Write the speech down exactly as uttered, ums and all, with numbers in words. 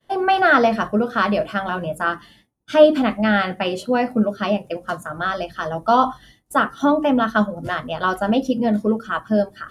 ไม่ไม่นานเลยค่ะคุณลูกค้าเดี๋ยวทางเราเนี่ยจะให้พนักงานไปช่วยคุณลูกค้าอย่างเต็มความสามารถเลยค่ะแล้วก็จากห้องเต็มราคาหกพันบาทเนี่ยเราจะไม่คิดเงินคุณลูกค้าเพิ่มค่ะ